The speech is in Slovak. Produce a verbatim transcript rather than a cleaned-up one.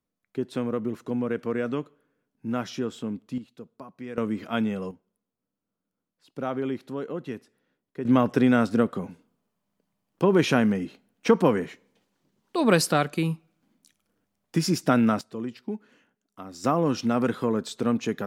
Keď som robil v komore poriadok, našiel som týchto papierových anielov. Spravil ich tvoj otec, keď mal trinásť rokov. Povešajme ich. Čo povieš? Dobre, Starky. Ty si staň na stoličku a založ na vrcholec stromčeka